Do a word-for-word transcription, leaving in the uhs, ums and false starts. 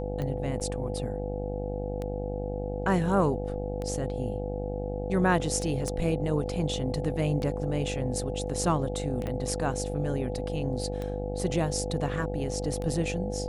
and advanced towards her. "I hope," said he, "Your Majesty has paid no attention to the vain declamations which the solitude and disgust familiar to kings suggest to the happiest dispositions?"